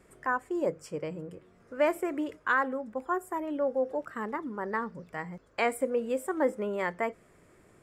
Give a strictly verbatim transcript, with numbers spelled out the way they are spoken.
काफ़ी अच्छे रहेंगे। वैसे भी आलू बहुत सारे लोगों को खाना मना होता है, ऐसे में ये समझ नहीं आता